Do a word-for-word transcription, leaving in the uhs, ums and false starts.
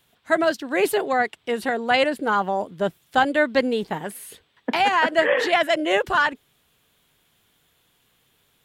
Her most recent work is her latest novel, The Thunder Beneath Us. And she has a new podcast.